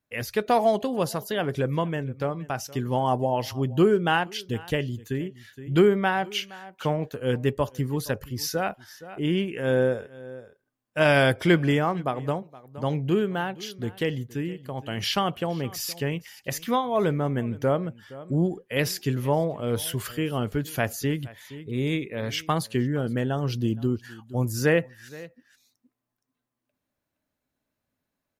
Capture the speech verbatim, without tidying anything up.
est-ce que Toronto va sortir avec le momentum parce qu'ils vont avoir joué deux matchs de qualité, deux matchs contre euh, Deportivo Saprissa et euh, euh, Club León, pardon. Donc deux matchs de qualité contre un champion mexicain. Est-ce qu'ils vont avoir le momentum ou est-ce qu'ils vont euh, souffrir un peu de fatigue? Et euh, je pense qu'il y a eu un mélange des deux. On disait